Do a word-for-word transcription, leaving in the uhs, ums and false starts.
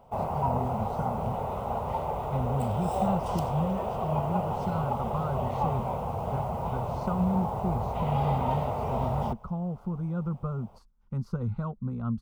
on the other side. And when he passed his minutes on the other side, the Bible said that there's so many fish came in the nets that he had to call for the other boats and say, help me, I'm